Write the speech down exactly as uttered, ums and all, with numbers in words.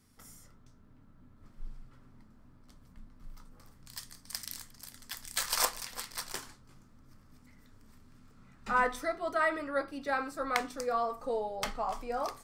Uh, triple diamond rookie gems for Montreal of Cole Caulfield.